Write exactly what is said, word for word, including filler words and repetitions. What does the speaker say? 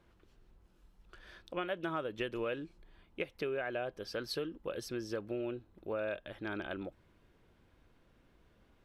طبعا عندنا هذا جدول يحتوي على تسلسل واسم الزبون وهنا المقيم.